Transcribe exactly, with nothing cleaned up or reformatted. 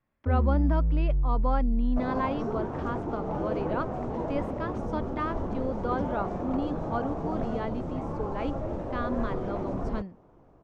प्रबन्धकले अब निनालाई बर्खास्त गरेर त्यसका सट्टा त्यो दल र उनीहरूको रियालिटी सोलाई काममा लगाउँछन्।